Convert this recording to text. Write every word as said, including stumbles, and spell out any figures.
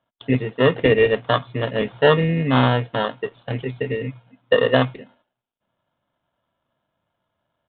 It is located approximately forty miles north of Center City, Philadelphia.